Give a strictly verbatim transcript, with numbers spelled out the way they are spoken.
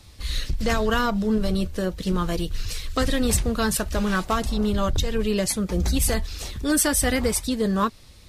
De a ura bun venit primăverii. Bătrânii spun că în săptămâna patimilor cerurile sunt închise, însă se redeschid în noapte